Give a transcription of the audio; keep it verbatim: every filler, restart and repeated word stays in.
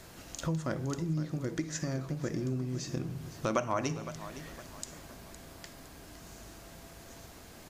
Không phải Walt Disney, không phải Pixar, không phải Illumination. Rồi bạn hỏi đi.